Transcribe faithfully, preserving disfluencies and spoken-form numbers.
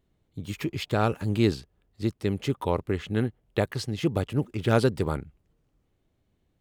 یہ چھ اشتعال انگیز ز تم چھ کارپوریشنن ٹیکس نش بچنُک اجازت دوان۔